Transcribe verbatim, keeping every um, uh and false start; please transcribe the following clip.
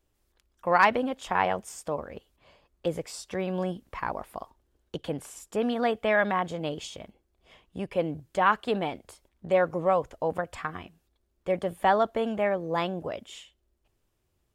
Describing a child's story is extremely powerful. It can stimulate their imagination. You can document their growth over time. They're developing their language.